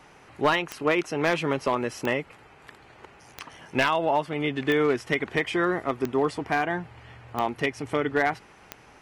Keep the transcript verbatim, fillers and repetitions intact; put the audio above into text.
lengths, weights, and measurements on this snake. Now all we need to do is take a picture of the dorsal pattern, um, take some photographs,